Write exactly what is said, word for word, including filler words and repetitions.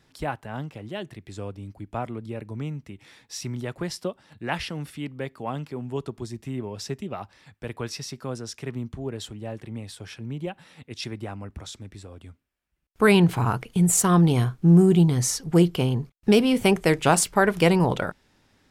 Occhiata anche agli altri episodi in cui parlo di argomenti simili a questo, lascia un feedback o anche un voto positivo se ti va. Per qualsiasi cosa scrivi pure sugli altri miei social media e ci vediamo al prossimo episodio. Brain fog, insomnia, moodiness, weight gain. Maybe you think they're just part of getting older.